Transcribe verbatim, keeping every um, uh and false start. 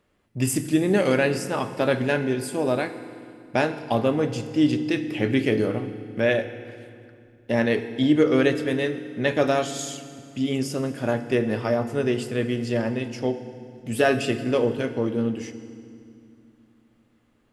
Disiplinini öğrencisine aktarabilen birisi olarak ben adamı ciddi ciddi tebrik ediyorum ve yani iyi bir öğretmenin ne kadar bir insanın karakterini, hayatını değiştirebileceğini çok güzel bir şekilde ortaya koyduğunu düşün.